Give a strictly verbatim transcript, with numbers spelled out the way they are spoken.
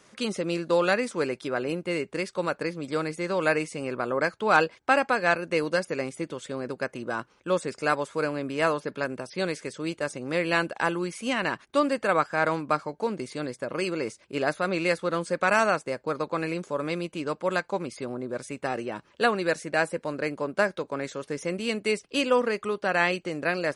quince mil dólares o el equivalente de tres coma tres millones de dólares en el valor actual para pagar deudas de la institución educativa. Los esclavos fueron enviados de plantaciones jesuitas en Maryland a Luisiana, donde trabajaron bajo condiciones terribles, y las familias fueron separadas de acuerdo con el informe emitido por la Comisión Universitaria. La universidad se pondrá en contacto con esos descendientes y los reclutará y tendrán las